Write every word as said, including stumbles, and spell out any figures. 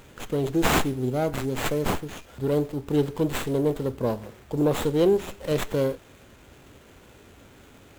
questões de acessibilidade e acessos durante o período de condicionamento da prova. Como nós sabemos, esta